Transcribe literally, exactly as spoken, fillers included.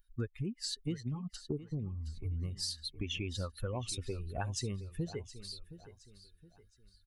The case is not the same in this species of philosophy as in physics.